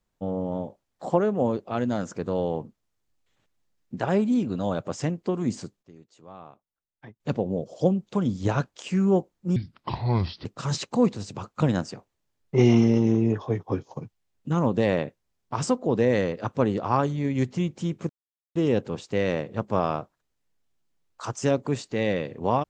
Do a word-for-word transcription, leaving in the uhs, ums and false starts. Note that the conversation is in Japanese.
もうこれもあれなんですけど、大リーグのやっぱセントルイスっていう地は、はい、やっぱもう本当に野球をに関して賢い人たちばっかりなんですよ。ええー、はいはいはい。なので、あそこで、やっぱりああいうユーティリティプレイヤーとして、やっぱ活躍して、ワー